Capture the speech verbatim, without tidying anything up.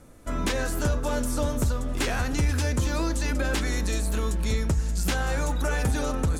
Место под солнцем, я не хочу тебя видеть с другим. Знаю, пройдет, но